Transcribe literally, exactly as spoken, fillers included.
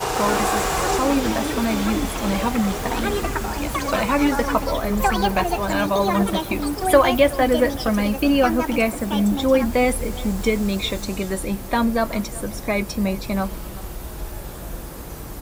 So this is probably the best one I've used, and I haven't used that many. But I have used a couple, and this is the best one out of all the ones I've used. So I guess that is it for my video. I hope you guys have enjoyed this. If you did, make sure to give this a thumbs up and to subscribe to my channel.